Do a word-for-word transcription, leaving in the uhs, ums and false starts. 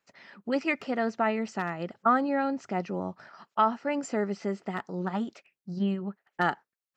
with your kiddos by your side on your own schedule, offering services that light you up.